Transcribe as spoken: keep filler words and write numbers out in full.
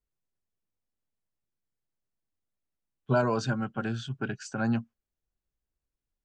Claro, o sea, me parece súper extraño.